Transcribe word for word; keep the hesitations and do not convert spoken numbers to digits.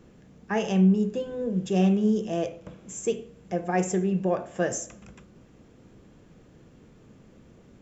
I am meeting Jannie at Sikh Advisory Board first